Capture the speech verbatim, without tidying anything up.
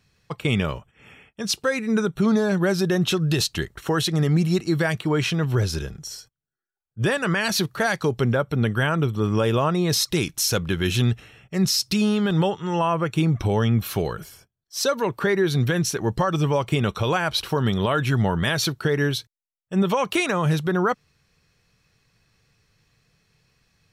volcano and sprayed into the Pune residential district, forcing an immediate evacuation of residents. Then a massive crack opened up in the ground of the Leilani Estates subdivision, and steam and molten lava came pouring forth. Several craters and vents that were part of the volcano collapsed, forming larger, more massive craters, and the volcano has been erupting